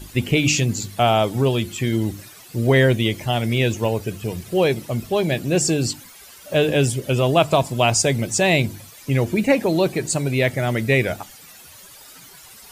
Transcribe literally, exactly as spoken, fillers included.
indications uh, really to where the economy is relative to employ, employment. And this is, as, as I left off the last segment saying, you know, if we take a look at some of the economic data,